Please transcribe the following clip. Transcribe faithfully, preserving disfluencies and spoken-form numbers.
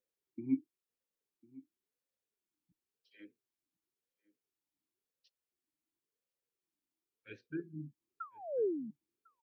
Ujú, ujú. Sí, pues sí, pues sí.